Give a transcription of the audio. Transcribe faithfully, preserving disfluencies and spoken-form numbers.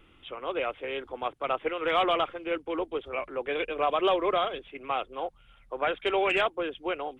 eso, ¿no? De hacer, como para hacer un regalo a la gente del pueblo, pues lo que es grabar la aurora, sin más, ¿no? Lo que pasa es que luego ya, pues bueno,